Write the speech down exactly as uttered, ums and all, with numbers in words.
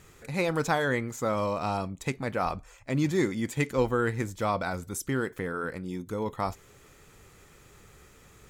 hey, I'm retiring, so um, take my job. And you do. You take over his job as the Spiritfarer, and you go across